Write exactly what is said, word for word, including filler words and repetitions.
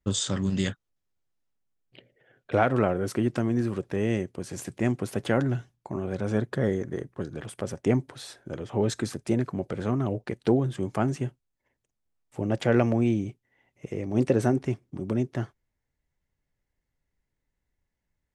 pues, algún día. Claro, la verdad es que yo también disfruté pues este tiempo, esta charla, conocer acerca de, de, pues, de los pasatiempos, de los hobbies que usted tiene como persona o que tuvo en su infancia. Fue una charla muy, eh, muy interesante, muy bonita.